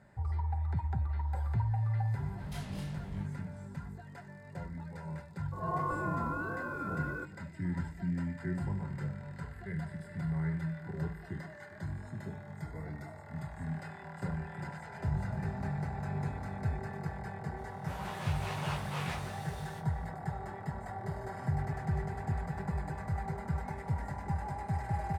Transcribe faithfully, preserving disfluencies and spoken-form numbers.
Telefonanda N sixty-nine Broadgate, supported by Liquid Junkies.